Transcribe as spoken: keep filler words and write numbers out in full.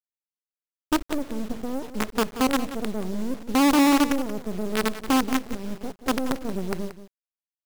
Piccole quantità di sulfuro di carbonio vengono liberate dalle racchie di pianta e dalla polvere.